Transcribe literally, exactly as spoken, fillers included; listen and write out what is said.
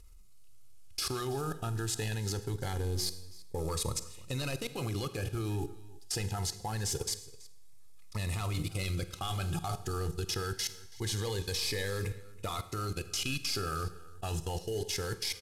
truer understandings of who God is or worse ones. And then I think when we look at who Saint Thomas Aquinas is and how he became the common doctor of the church, which is really the shared doctor, the teacher of the whole church,